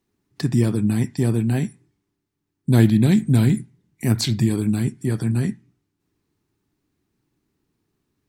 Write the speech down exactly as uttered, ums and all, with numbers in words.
to the other knight the other night. Nighty-night, knight, answered the other knight the other night.